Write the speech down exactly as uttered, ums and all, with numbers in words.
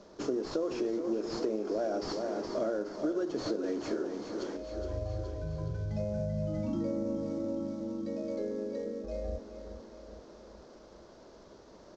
associate with stained glass are religious in nature.